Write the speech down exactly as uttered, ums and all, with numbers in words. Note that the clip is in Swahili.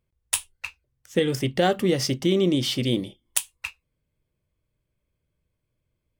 Theluthi tatu ya sitini ni ishirini.